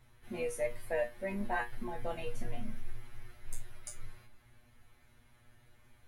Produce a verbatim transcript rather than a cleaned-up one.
music for Bring Back My Bonnie to Me.